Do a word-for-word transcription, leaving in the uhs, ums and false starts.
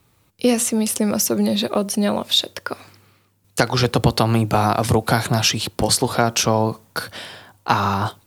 Ja si myslím osobne, že odznelo všetko. Tak už je to potom iba v rukách našich poslucháčok a